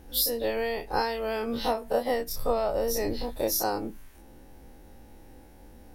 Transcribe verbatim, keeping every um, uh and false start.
subsidiary Iram have their headquarters in Pakistan.